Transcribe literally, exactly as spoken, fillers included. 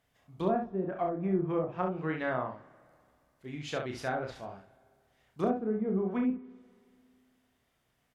Blessed are you who are hungry now, for you shall be satisfied. Blessed are you who weep,